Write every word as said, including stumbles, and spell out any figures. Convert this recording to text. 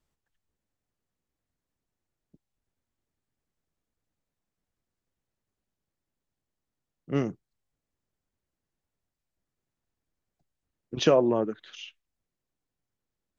امم. ان شاء الله يا دكتور.